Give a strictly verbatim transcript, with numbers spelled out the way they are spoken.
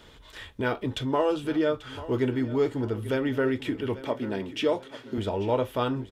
Now, in tomorrow's video, we're going to be working with a very, very cute little puppy named Jock, who's a lot of fun.